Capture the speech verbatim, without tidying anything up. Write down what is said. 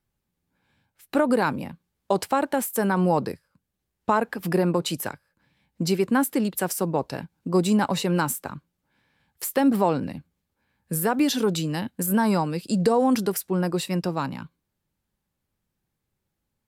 W programie otwarta scena młodych. Park w Grębocicach. dziewiętnastego lipca w sobotę, godzina osiemnasta. Wstęp wolny. Zabierz rodzinę, znajomych i dołącz do wspólnego świętowania.